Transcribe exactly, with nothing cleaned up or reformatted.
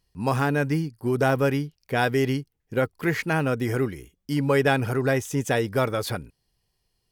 महानदी, गोदावरी, कावेरी र कृष्णा नदीहरूले यी मैदानहरूलाई सिँचाइ गर्दछन्।